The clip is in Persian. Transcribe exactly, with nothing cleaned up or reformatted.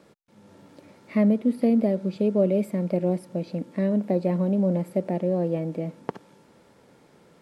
همه دوست داریم در گوشه بالای سمت راست باشیم. امن و جهانی مناسب برای آینده.